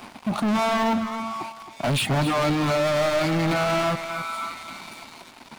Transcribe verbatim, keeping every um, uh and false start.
أكبر أشهد أن لا إله